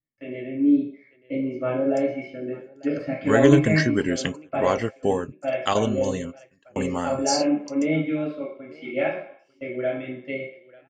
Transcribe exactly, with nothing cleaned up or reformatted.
tener en mi, en mis manos la decisión de, de, o sea, que la Regular única contributors decisión include para, Roger Ford, para Alan estar juntos, Williams, and Tony es Miles. hablar con ellos o conciliar, seguramente